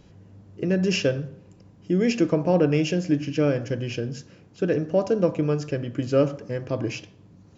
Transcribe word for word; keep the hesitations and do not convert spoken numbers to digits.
In addition he wished to compile the nation's literature and traditions so that important documents can be preserved and published